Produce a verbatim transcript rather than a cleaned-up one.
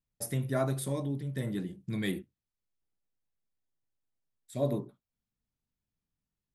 tem piada que só adulto entende ali, no meio. Só adulto.